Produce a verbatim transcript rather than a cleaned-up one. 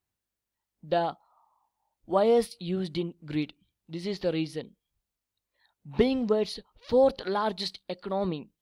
The wires used in grid. This is the reason. Being world's fourth largest economy,